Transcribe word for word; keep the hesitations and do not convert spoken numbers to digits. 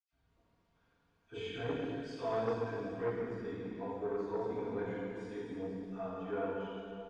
The strength, size, and frequency of the resulting electrical signals are judged.